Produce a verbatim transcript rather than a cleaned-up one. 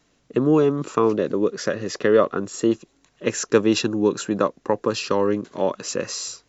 M O M found that the worksite has carried out unsafe excavation works without proper shoring or access